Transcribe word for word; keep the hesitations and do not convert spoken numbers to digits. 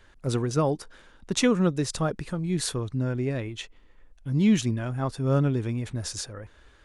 As a result, the children of this type become useful at an early age, and usually know how to earn a living if necessary.